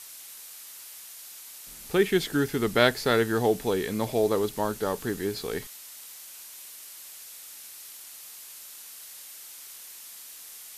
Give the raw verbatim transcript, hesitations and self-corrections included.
Place your screw through the back side of your hole plate in the hole that was marked out previously.